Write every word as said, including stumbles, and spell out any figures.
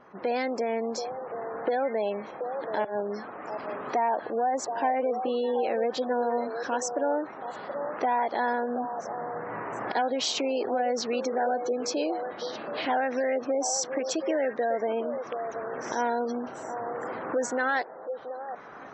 abandoned building um, that was part of the original hospital that um, Elder Street was redeveloped into. However, this particular building um, was not